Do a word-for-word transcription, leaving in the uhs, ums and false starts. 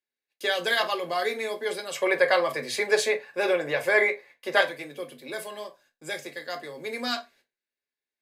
Και Αντρέα Παλομπαρίνη, ο οποίος δεν ασχολείται καν με αυτή τη σύνδεση, δεν τον ενδιαφέρει, κοιτάει το κινητό του τηλέφωνο, δέχτηκε κάποιο μήνυμα.